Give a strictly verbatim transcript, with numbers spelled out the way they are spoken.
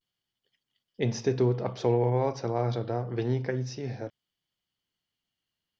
Institut absolvovala celá řada vynikajících her.